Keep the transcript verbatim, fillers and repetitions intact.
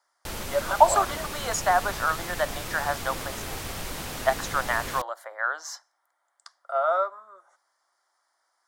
Also, didn't we establish earlier that nature has no place in extra-natural affairs? Um...